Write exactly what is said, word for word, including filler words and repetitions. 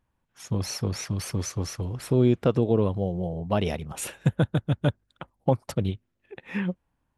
そうそうそうそうそうそう。そういったところはもう、もうバリあります。本当に。